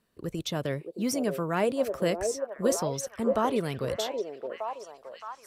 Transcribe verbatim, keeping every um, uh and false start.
with each other using a variety of clicks, whistles, and body language.